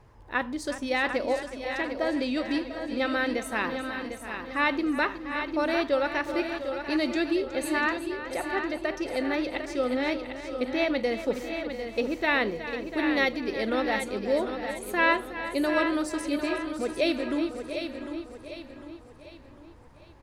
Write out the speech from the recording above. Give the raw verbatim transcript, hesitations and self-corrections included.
ardi société o caggal nde yoɓi ñamande sar Hadim Ba horejo Rock Afrique ina jogui e sar capanɗe tati e nayyi action ngaji e temedere foof e hitande kunnaji ɗiɗi e nogas e goho sar ina wonno société mo ƴeyɓe ɗum